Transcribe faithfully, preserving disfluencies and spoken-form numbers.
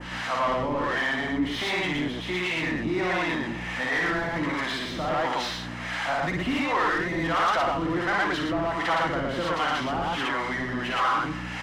of our Lord, and He was changing His teaching and healing and, and interacting with His disciples. Uh, the key word in John's Gospel, we remember, as we, we talked about it several times last year when we were John,